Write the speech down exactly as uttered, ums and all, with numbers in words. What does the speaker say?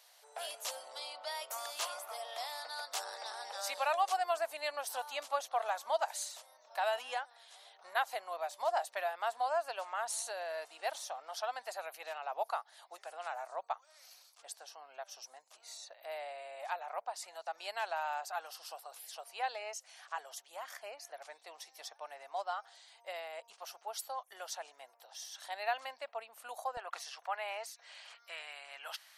Si por algo podemos definir nuestro tiempo es por las modas. Cada día nacen nuevas modas, pero además modas de lo más eh, diverso. No solamente se refieren a la boca, uy, perdón, a la ropa. Esto es un lapsus mentis. Eh, a la ropa, sino también a, las, a los usos sociales, a los viajes. De repente un sitio se pone de moda. Eh, y, por supuesto, los alimentos. Generalmente por influjo de lo que se supone es eh, los